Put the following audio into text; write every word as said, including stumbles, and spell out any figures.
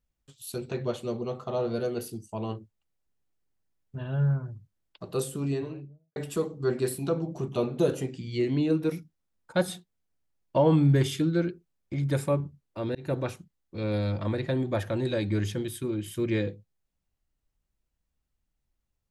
Sen tek başına buna karar veremezsin falan. Ha. Hatta Suriye'nin pek çok bölgesinde bu kutlandı da çünkü yirmi yıldır kaç? on beş yıldır ilk defa Amerika baş e, Amerikan bir başkanıyla görüşen bir Su- Suriye